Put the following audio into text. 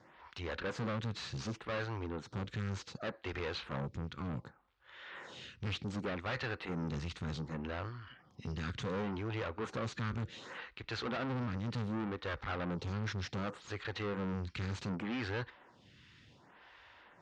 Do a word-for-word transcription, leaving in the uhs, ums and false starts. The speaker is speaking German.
Die Adresse lautet sichtweisen Podcast at d b s v punkt org. Möchten Sie gern weitere Themen der Sichtweisen kennenlernen? In der aktuellen Juli-August-Ausgabe gibt es unter anderem ein Interview mit der parlamentarischen Staatssekretärin Kerstin Griese,